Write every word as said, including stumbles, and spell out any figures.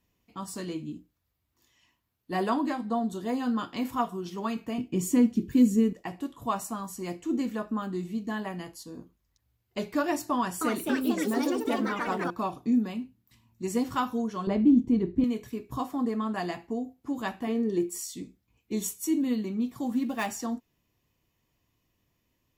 ensoleillée. La longueur d'onde du rayonnement infrarouge lointain est celle qui préside à toute croissance et à tout développement de vie dans la nature. Elle correspond à celle émise majoritairement par le corps humain. Les infrarouges ont l'habilité de pénétrer profondément dans la peau pour atteindre les tissus. Ils stimulent les micro-vibrations